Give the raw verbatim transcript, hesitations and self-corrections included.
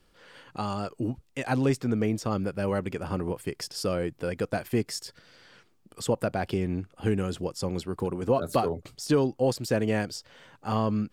Uh, at least in the meantime that they were able to get the one hundred watt fixed. So they got that fixed, swapped that back in. Who knows what song was recorded with what, That's but cool. Still awesome sounding amps. Um,